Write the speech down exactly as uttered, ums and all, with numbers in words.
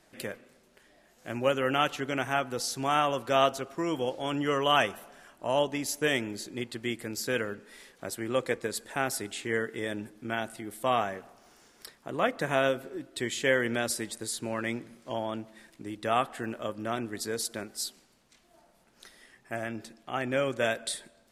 and whether or not you're going to have the smile of God's approval on your life. All these things need to be considered as we look at this passage here in Matthew five. I'd like to have to share a message this morning on the doctrine of non-resistance. And I know that